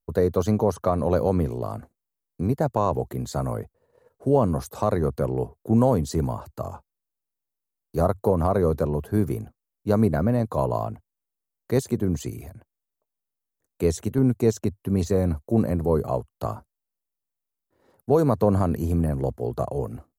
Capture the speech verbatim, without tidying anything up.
mutta ei tosin koskaan ole omillaan. Mitä Paavokin sanoi? Huonost harjoitellut, kun noin simahtaa. Jarkko on harjoitellut hyvin, ja minä menen kalaan. Keskityn siihen. Keskityn keskittymiseen, kun en voi auttaa. Voimatonhan ihminen lopulta on.